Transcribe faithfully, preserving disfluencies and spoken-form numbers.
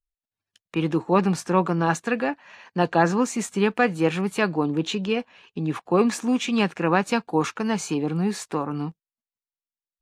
Перед уходом строго-настрого наказывал сестре поддерживать огонь в очаге и ни в коем случае не открывать окошко на северную сторону.